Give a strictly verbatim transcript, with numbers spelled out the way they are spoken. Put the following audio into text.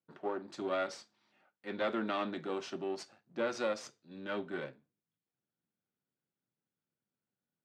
important to us, and other non-negotiables does us no good.